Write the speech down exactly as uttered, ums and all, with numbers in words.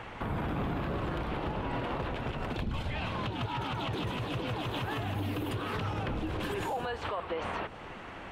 Almost got this.